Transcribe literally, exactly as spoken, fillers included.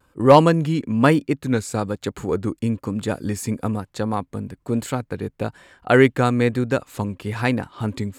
ꯔꯣꯃꯥꯟꯒꯤ ꯃꯩ ꯏꯠꯇꯨꯅ ꯁꯥꯕ ꯆꯐꯨ ꯑꯗꯨ ꯏꯪ ꯀꯨꯝꯖꯥ ꯂꯤꯁꯤꯡ ꯑꯃ ꯆꯃꯥꯄꯟ ꯀꯨꯟꯊ꯭ꯔꯥ ꯇꯔꯦꯠꯇ ꯑꯔꯤꯀꯥꯃꯦꯗꯨꯗ ꯐꯪꯈꯤ ꯍꯥꯏꯅ ꯍꯟꯇꯤꯡꯐꯣꯟ